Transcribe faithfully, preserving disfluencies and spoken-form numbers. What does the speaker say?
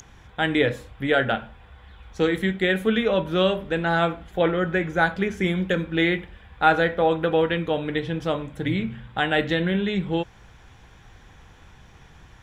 and yes, we are done. So if you carefully observe, then I have followed the exactly same template as I talked about in combination sum three, and I genuinely hope